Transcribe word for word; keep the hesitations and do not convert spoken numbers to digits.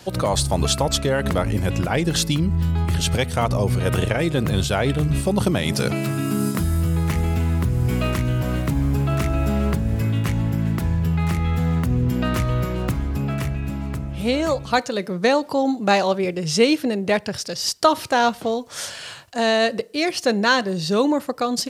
Podcast van de Stadskerk waarin het leidersteam in gesprek gaat over het rijden en zeilen van de gemeente. Heel hartelijk welkom bij alweer de zevenendertigste staftafel. Uh, de eerste na de zomervakantie.